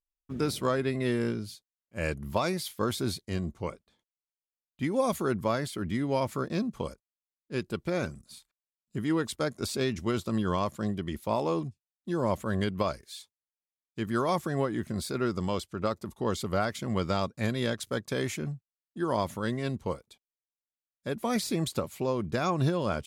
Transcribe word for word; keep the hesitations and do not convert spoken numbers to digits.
This writing is Advice versus Input. Do you offer advice or do you offer input? It depends. If you expect the sage wisdom you're offering to be followed, you're offering advice. If you're offering what you consider the most productive course of action without any expectation, you're offering input. Advice seems to flow downhill at